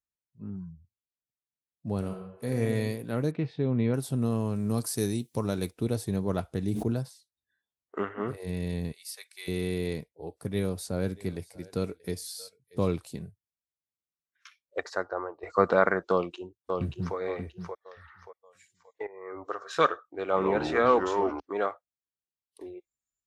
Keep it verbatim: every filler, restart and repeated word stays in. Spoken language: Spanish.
Mm. Bueno, eh, la verdad que ese universo no, no accedí por la lectura, sino por las películas. Ujú. Eh, y sé que, o creo saber que el escritor es Tolkien. Exactamente, J R. Tolkien. Tolkien Ujú, fue, ujú. fue eh, un profesor de la Universidad de Oxford, mira.